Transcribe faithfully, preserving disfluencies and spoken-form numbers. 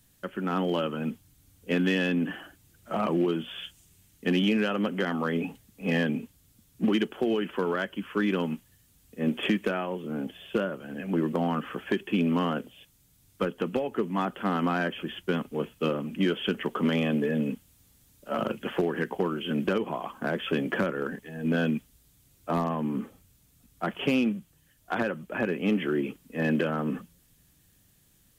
after nine eleven, and then I uh, was in a unit out of Montgomery, and we deployed for Iraqi freedom in two thousand seven, and we were gone for fifteen months. But the bulk of my time I actually spent with um, U S Central Command in uh, the forward headquarters in Doha, actually in Qatar. And then um, I came, I had a I had an injury, and um,